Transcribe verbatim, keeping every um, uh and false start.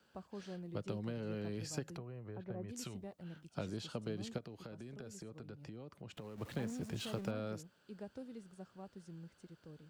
ואתה אומר, יש סקטורים ויש להם ייצוג. אז יש לך בלשכת עורכי הדין, תעשיות הדתיות, כמו שאתה רואה בכנסת, יש לך את ה...